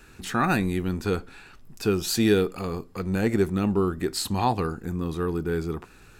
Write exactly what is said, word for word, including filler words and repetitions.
trying even to to see a, a, a negative number get smaller in those early days at a